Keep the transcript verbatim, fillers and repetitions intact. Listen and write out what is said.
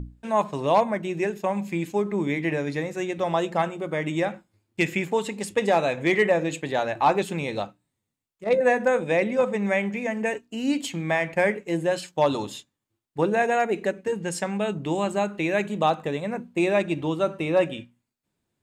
Of raw material from FIFO to weighted average, यानी sir ये तो हमारी कहानी पे बैठ गया कि फीफो से किस पे जा रहा है, वेटेड एवरेज पे जा रहा है। आगे सुनिएगा क्या ये रहता है, value of inventory under each method is as follows. बोल रहा है अगर आप इकतीस दिसंबर दो हज़ार तेरह की बात करेंगे ना, तेरह की दो हज़ार तेरह की,